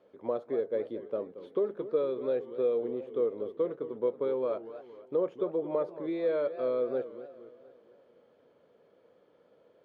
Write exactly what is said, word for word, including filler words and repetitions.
В Москве какие-то там столько-то, значит, уничтожено, столько-то БПЛА. Но вот чтобы в Москве, значит,